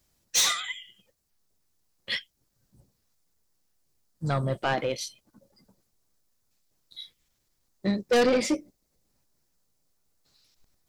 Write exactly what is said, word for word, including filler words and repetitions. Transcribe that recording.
No me parece. En teoría, sí.